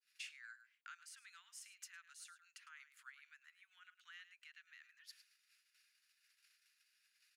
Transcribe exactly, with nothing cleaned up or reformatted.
cheer. I'm assuming all seats have a certain time frame, and then you want to plan to get them in. I mean, there's